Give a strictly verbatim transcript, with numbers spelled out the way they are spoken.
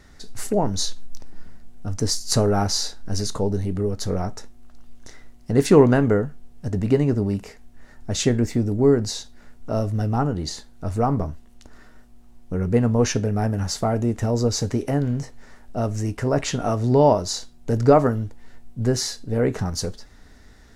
forms of this tzoras, as it's called in Hebrew, a tzorat. And if you'll remember, at the beginning of the week, I shared with you the words of Maimonides, of Rambam, where Rabbeinu Moshe ben Maimon HaSfardi tells us at the end of the collection of laws that govern this very concept,